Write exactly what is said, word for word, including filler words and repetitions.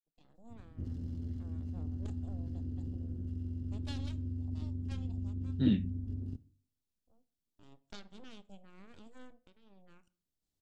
kiểu như là ờ, kiểu nợ ờ, nợ nợ giá cao á, những cái coin nợ giá cao. Ừ. Đấy, còn cái này thì nó ấy hơn, cái này nó